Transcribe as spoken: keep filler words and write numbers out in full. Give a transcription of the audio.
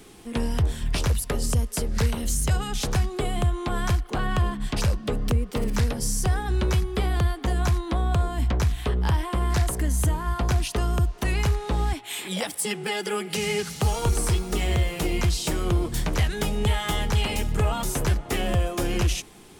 Чтоб сказать тебе все, что не могла, чтобы ты довез меня домой, а рассказала, что ты мой. Я в тебе других вовсе не ищу, для меня не просто белый.